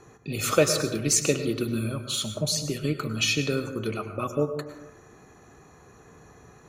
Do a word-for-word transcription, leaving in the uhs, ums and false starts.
Les fresques de l'escalier d'honneur sont considérées comme un chef-d'œuvre de l'art baroque.